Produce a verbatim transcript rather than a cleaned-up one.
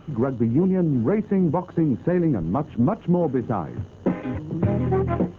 rugby union, racing, boxing, sailing and much, much more besides.